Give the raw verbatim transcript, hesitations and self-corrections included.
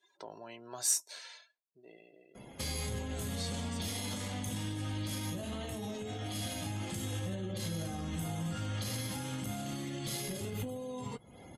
と思います。で、